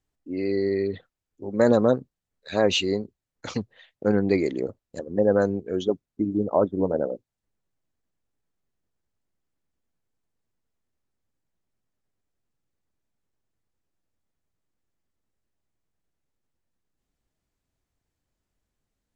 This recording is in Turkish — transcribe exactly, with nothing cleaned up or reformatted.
Ee, Bu menemen her şeyin önünde geliyor. Yani menemen özde bildiğin acılı menemen.